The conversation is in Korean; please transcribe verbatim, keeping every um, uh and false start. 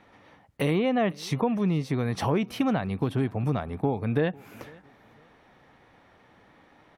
에이엔알 직원분이시거든요. 저희 팀은 아니고 저희 본부는 아니고. 근데